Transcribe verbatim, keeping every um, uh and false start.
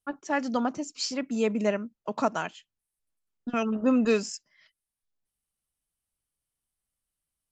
Sadece domates pişirip yiyebilirim. O kadar. Yani dümdüz.